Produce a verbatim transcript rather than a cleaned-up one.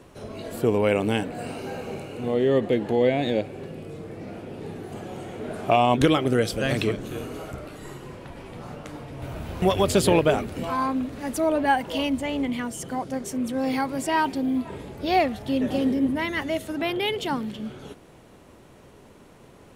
Feel the weight on that. Well, you're a big boy, aren't you? Um, good luck with the rest of it. Thank you. What, what's this all about? Um, it's all about the canteen and how Scott Dixon's really helped us out, and yeah, getting Canteen's name out there for the Bandana Challenge.